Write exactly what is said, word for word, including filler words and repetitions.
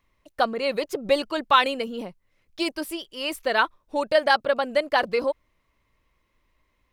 ਕਮਰੇ ਵਿੱਚ ਬਿਲਕੁਲ ਪਾਣੀ ਨਹੀਂ ਹੈ! ਕੀ ਤੁਸੀਂ ਇਸ ਤਰ੍ਹਾਂ ਹੋਟਲ ਦਾ ਪ੍ਰਬੰਧਨ ਕਰਦੇ ਹੋ?